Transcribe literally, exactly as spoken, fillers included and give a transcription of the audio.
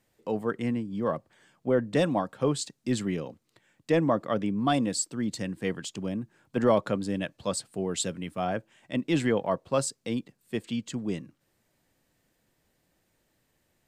over in Europe, where Denmark host Israel. Denmark are the minus three ten favorites to win. The draw comes in at plus four seventy-five, and Israel are plus eight fifty to win.